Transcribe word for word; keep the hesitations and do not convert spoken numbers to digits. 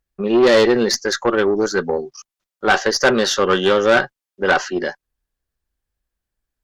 família eren les tres corregudes de bous, la festa més sorollosa de la fira.